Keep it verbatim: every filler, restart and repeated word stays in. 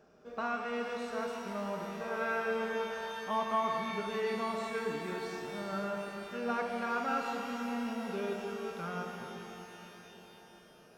Parer de sa splendeur, entend vibrer dans ce lieu saint l'acclamation de tout un peuple.